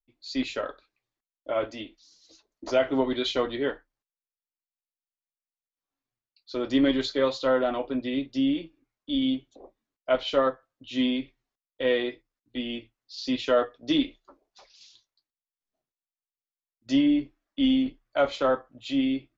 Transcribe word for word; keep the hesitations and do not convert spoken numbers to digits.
C sharp, uh, D. Exactly what we just showed you here. So the D major scale started on open D, D, E, F sharp, G, A, B, C sharp, D. D, E, F sharp, G,